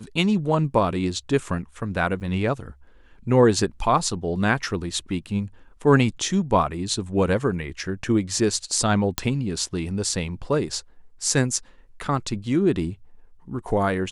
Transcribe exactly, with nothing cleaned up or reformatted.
of any one body is different from that of any other, nor is it possible, naturally speaking, for any two bodies of whatever nature to exist simultaneously in the same place, since contiguity requires